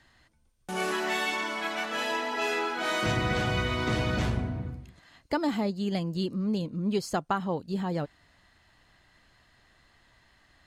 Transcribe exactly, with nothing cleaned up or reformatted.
今日係二零二五年五月十八號，以下由